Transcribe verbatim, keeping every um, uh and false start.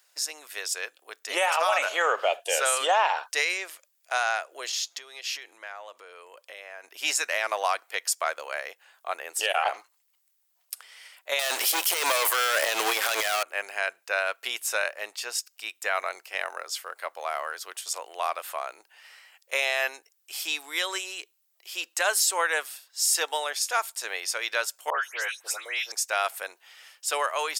amazing visit with Dave. Yeah, Tata. I want to hear about this. So yeah. Dave uh, was doing a shoot in Malibu, and he's at Analog Pics, by the way, on Instagram. Yeah. And he came over, and we hung out and had uh, pizza and just geeked out on cameras for a couple hours, which was a lot of fun. And he really, he does sort of similar stuff to me. So he does portraits and amazing stuff. And so we're always